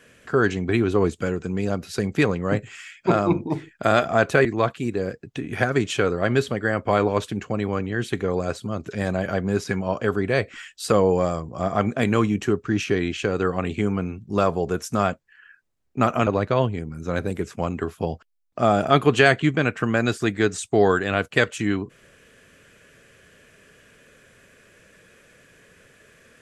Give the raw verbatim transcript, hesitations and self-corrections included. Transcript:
encouraging, but he was always better than me. I'm the same feeling, right? Um, uh, I tell you, lucky to, to have each other. I miss my grandpa. I lost him twenty-one years ago last month, and I, I miss him all, every day. So uh, I, I know you two appreciate each other on a human level that's not not unlike all humans, and I think it's wonderful. Uh, Uncle Jack, you've been a tremendously good sport, and I've kept you